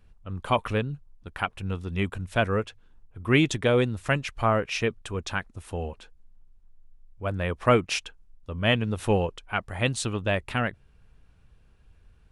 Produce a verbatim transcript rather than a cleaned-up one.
and Coquelin, the captain of the new Confederate, agreed to go in the French pirate ship to attack the fort. When they approached, the men in the fort, apprehensive of their character,